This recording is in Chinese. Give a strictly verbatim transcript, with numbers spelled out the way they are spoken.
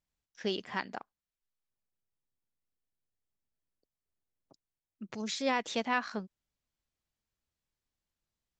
可以看到。不是呀，铁塔很